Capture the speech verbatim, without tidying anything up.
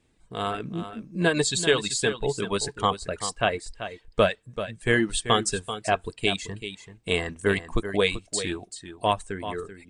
Uh, not necessarily simple, there was a complex type, but, but very responsive application and very quick way to author your